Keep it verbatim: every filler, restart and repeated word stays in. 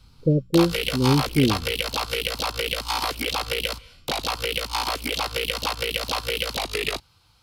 Chapter nineteen.